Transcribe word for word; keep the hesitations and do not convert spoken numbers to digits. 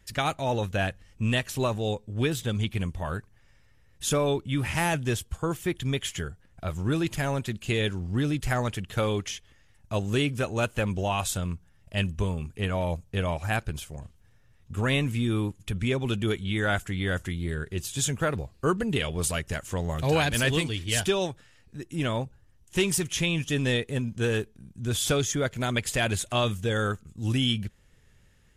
He's got all of that next level wisdom he can impart. So you had this perfect mixture of really talented kid, really talented coach, a league that let them blossom, and boom, it all it all happens for them. Grandview, to be able to do it year after year after year, it's just incredible. Urbandale was like that for a long time. Oh, absolutely, and I think yeah. still, you know, things have changed in the in the the socioeconomic status of their league.